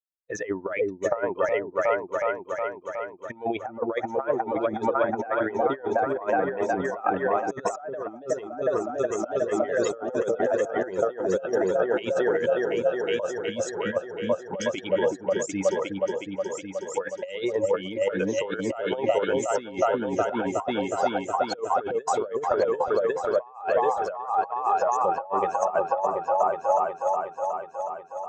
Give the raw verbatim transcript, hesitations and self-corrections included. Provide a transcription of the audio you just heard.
is a right triangle, a right triangle, triangle. And when we have a right triangle, we can use the right theory. The side that we're missing, missing, missing, missing here is the theory, theory, theory, a theory, theory, theory, a squared, b equals c squared, equals c equals c squared. A and b for the shortest length, and c, c, c, c, c, c. So for this right triangle, for this right, this is odd, that's the longest side, longest side, side, side, side, side.